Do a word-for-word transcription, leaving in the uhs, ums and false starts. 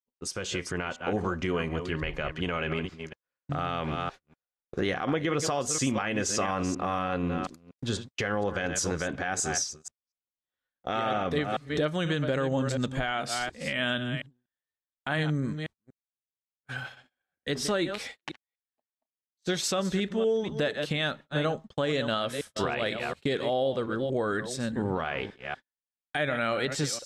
especially if you're not overdoing with your makeup. You know what I mean? Um, yeah, I'm gonna give it a solid C minus on on just general events and event passes. Um, They've definitely been better ones in the past, and I'm. It's like there's some people that can't, they don't play enough to right, like yeah. get all the rewards, and right, yeah. I don't know. It's just